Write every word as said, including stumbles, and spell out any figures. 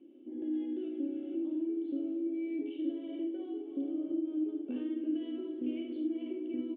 Omzum yükler doktor ama ben de vazgeçmek yok.